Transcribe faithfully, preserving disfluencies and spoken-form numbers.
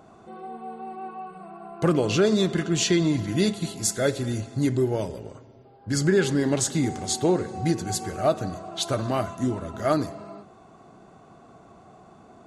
Продолжение приключений великих искателей небывалого. Безбрежные морские просторы, битвы с пиратами, шторма и ураганы.